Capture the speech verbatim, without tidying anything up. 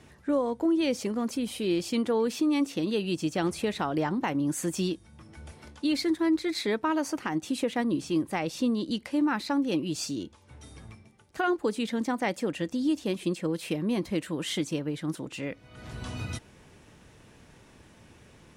若工业行动继续，新州新年前夜预计将缺少两百名司机。一身穿支持巴勒斯坦 T 恤衫女性在悉尼一 Kmart 商店遇袭。特朗普据称将在就职第一天寻求全面退出世界卫生组织。